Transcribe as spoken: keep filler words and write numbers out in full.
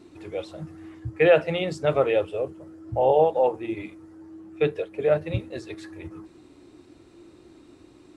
fifty percent. Creatinine is never reabsorbed. All of the filter creatinine is excreted.